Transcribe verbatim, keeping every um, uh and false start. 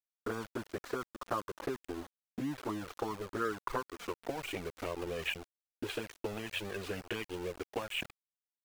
but has been successful competition, usually is for the very purpose of forcing the combination. This explanation is a begging of the question.